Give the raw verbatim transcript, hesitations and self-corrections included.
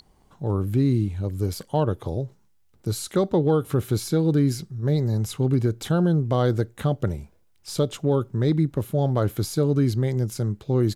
or V, of this article, the scope of work for facilities maintenance will be determined by the company. Such work may be performed by facilities maintenance employees